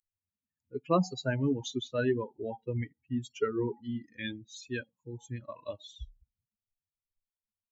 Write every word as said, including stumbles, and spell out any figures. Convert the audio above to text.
The class assignment was to study about Walter Makepeace, Gerald E. and Syed Hossein Atlas.